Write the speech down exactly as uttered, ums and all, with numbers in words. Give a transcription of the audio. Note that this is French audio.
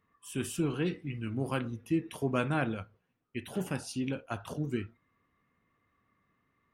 Ce serait une moralité trop banale, et trop facile à trouver.